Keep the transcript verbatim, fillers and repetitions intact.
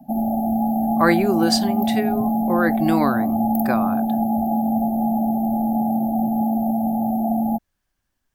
Are you listening to or ignoring God?